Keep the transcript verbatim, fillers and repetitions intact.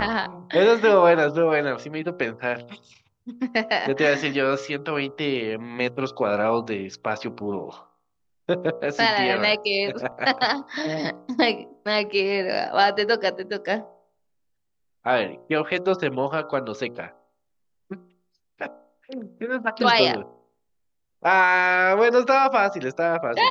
Eso estuvo bueno, estuvo bueno, sí me hizo pensar. Yo te iba a decir yo ciento veinte metros cuadrados de espacio puro, sin Para nada tierra. que ver. Nada que ver. Va, te toca, te toca. A ver, ¿qué objeto se moja cuando seca? Tienes fácil Toalla. todo. Ah, bueno, estaba fácil, estaba fácil.